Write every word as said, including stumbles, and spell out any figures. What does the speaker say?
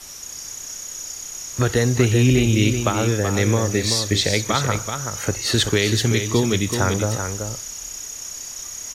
hvordan det hele egentlig ikke bare vil være nemmere, hvis, hvis jeg ikke var her. Fordi så skulle jeg ligesom ikke gå med de tanker.